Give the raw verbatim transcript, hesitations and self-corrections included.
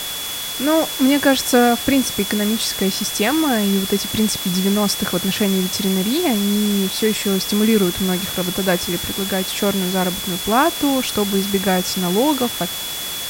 Ну, мне кажется, в принципе, экономическая система и вот эти принципы девяностых в отношении ветеринарии, они все еще стимулируют многих работодателей предлагать черную заработную плату, чтобы избегать налогов,